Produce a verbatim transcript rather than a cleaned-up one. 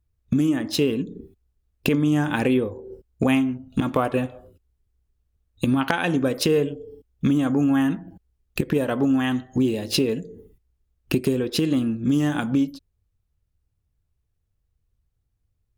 mia acel ki mia aryo weng mapote. I mwaka alip acel mia abungwen ki pyera abungwen wiye acel kikelo ciling mia abic